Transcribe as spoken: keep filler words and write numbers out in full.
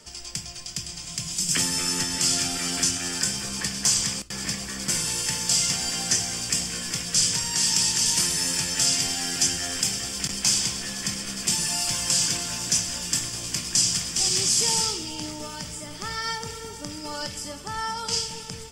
Show me what to have and what to hold.